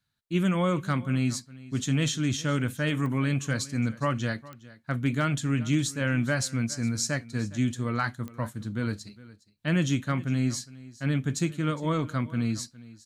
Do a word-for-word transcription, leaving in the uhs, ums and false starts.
Even oil companies, which initially showed a favorable interest in the project, have begun to reduce their investments in the sector due to a lack of profitability. Energy companies, and in particular oil companies,